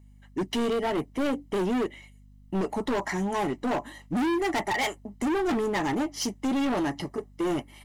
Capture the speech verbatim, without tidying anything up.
受け入れられてっていうことを考えると、みんなが誰でもがみんながね、知ってるような曲って、